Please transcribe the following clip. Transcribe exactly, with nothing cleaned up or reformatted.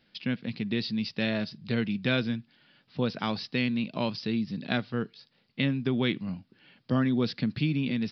Strength and Conditioning Staff's Dirty Dozen for his outstanding off-season efforts in the weight room. Bernie was competing in his